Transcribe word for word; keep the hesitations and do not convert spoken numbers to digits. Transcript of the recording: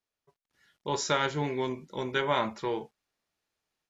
O sea, ajung unde- undeva într-o